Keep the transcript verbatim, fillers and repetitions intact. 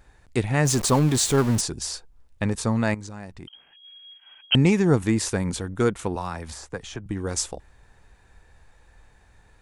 It has its own disturbances and its own anxiety. And neither of these things are good for lives that should be restful.